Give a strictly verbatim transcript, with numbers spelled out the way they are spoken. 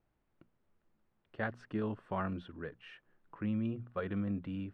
Catskill Farms Rich, creamy, vitamin D